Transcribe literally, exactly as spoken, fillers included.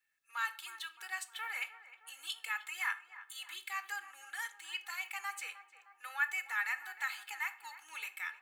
ᱢᱟᱨᱠᱤᱱ ᱡᱩᱠᱛᱚᱨᱟᱥᱴᱨᱚ ᱨᱮ ᱤᱧᱤᱡ ᱜᱟᱛᱮᱭᱟᱜ ᱤᱵᱷᱤ ᱠᱟᱨ ᱫᱚ ᱱᱩᱱᱟᱹᱜ ᱛᱷᱤᱨ ᱛᱟᱦᱮᱸ ᱠᱟᱱᱟ ᱡᱮ ᱱᱚᱣᱟᱛᱮ ᱫᱟᱬᱟᱱ ᱫᱚ ᱛᱟᱦᱮᱸ ᱠᱟᱱᱟ ᱠᱩᱠᱢᱩ ᱞᱮᱠᱟ ᱾